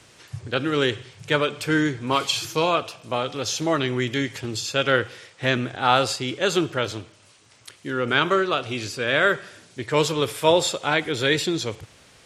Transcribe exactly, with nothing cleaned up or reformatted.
We didn't really give it too much thought, but this morning we do consider him as he is in prison. You remember that he's there because of the false accusations of